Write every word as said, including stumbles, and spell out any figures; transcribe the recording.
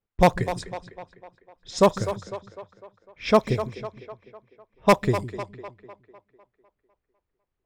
pocket, socket, shocking, hockey.